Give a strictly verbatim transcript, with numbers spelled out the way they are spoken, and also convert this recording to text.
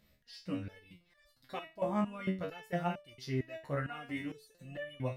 شتون لري. کارپوهان وايي په داسې حال کې چې د کرونا ویروس نوي